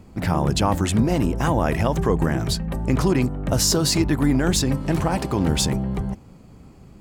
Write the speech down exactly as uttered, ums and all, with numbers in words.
College offers many allied health programs, including associate degree nursing and practical nursing.